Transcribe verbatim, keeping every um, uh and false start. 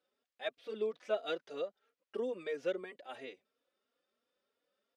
ॲब्सोल्यूटचा अर्थ true measurement आहे.